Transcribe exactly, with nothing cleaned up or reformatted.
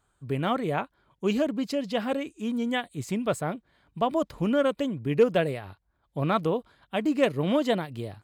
ᱵᱮᱱᱟᱣ ᱨᱮᱭᱟᱜ ᱩᱭᱦᱟᱹᱨ ᱵᱤᱪᱟᱹᱨ ᱡᱟᱦᱟᱸᱨᱮ ᱤᱧ ᱤᱧᱟᱹᱜ ᱤᱥᱤᱱ ᱵᱟᱥᱟᱝ ᱵᱟᱵᱚᱫ ᱦᱩᱱᱟᱹᱨ ᱟᱛᱮᱧ ᱵᱤᱰᱟᱹᱣ ᱫᱟᱲᱮᱭᱟᱜᱼᱟ ᱚᱱᱟ ᱫᱚ ᱟᱹᱰᱤᱜᱮ ᱨᱚᱢᱚᱡ ᱟᱱᱟᱜ ᱜᱮᱭᱟ ᱾